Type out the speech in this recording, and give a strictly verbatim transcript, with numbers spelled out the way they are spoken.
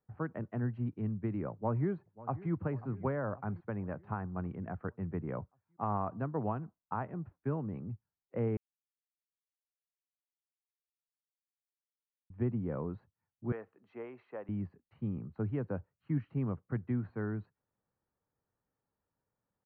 effort and energy in video. Well, here's a few places where I'm spending that time, money, and effort in video. Uh, number one, I am filming a videos with Jay Shetty's team. So he has a huge team of producers